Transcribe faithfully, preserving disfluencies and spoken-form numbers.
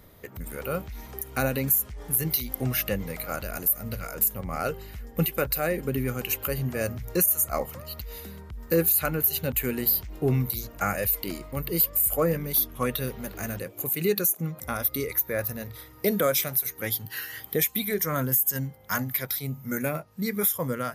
bitten würde. Allerdings sind die Umstände gerade alles andere als normal und die Partei, über die wir heute sprechen werden, ist es auch nicht. Es handelt sich natürlich um die AfD und ich freue mich, heute mit einer der profiliertesten AfD-Expertinnen in Deutschland zu sprechen, der Spiegel-Journalistin Ann-Kathrin Müller. Liebe Frau Müller,